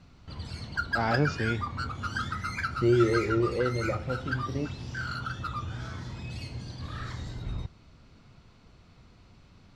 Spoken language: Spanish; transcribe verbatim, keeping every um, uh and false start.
Ah, eso sí. Sí, eh, eh, en el Assassin's Creed.